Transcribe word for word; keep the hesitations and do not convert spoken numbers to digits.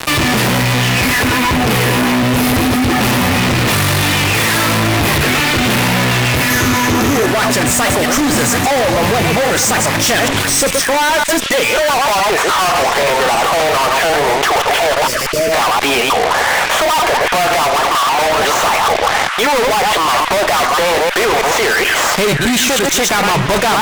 Watching Cycle Cruises all on one motorcycle channel. Subscribe today. You are watching my Bug Out Van Build series. Hey, be sure to check out my Bug Out